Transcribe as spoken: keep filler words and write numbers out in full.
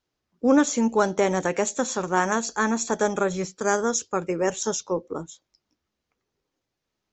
Una cinquantena d'aquestes sardanes han estat enregistrades per diverses cobles.